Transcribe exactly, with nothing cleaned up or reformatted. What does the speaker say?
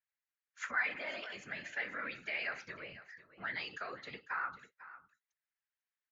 Friday is my favorite day of the week when I go to the pub.